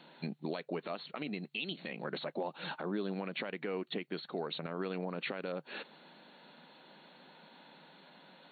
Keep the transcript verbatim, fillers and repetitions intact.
like with us, I mean, in anything, we're just like, well, I really want to try to go take this course, and I really want to try to